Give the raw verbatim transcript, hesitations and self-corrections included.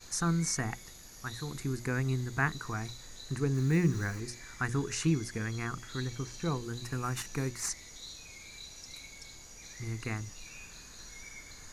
sun set, I thought he was going in the back way, and when the moon rose, I thought she was going out for a little stroll until I should go to sleep. Me again.